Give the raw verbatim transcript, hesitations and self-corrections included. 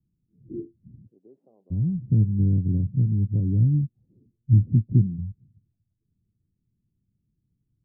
Ses descendants formèrent la famille royale du Sikkim.